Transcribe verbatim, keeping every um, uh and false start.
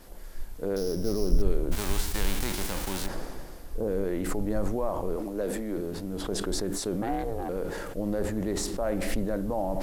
euh, de, de, de l'austérité qui est imposée. Euh, il faut bien voir, on l'a vu, euh, ne serait-ce que cette semaine, euh, on a vu l'Espagne finalement